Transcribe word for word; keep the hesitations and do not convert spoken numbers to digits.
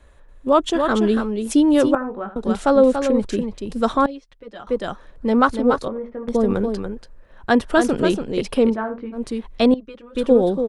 Roger, Roger Hamley, Hamley, Senior Wrangler and Fellow of Trinity, Trinity, to the highest bidder, bidder no matter no what on this employment, employment. And presently, and presently it came down to, down to any bidder at all,